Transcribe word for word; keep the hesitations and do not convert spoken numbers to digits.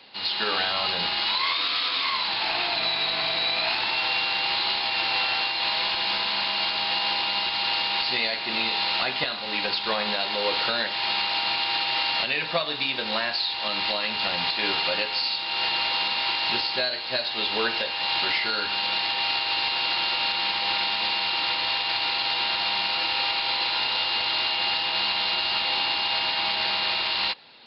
Screw around and see, I can I can't believe it's drawing that low a current. And it'd probably be even less on flying time too, but it's this static test was worth it for sure.